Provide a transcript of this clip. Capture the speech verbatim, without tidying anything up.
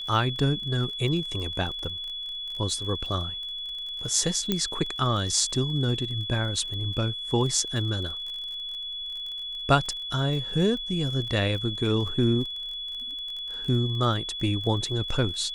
"I don't know anything about them," was the reply, but Cecily's quick eyes still noted embarrassment in both voice and manner. "But I heard the other day of a girl who... who might be wanting a post."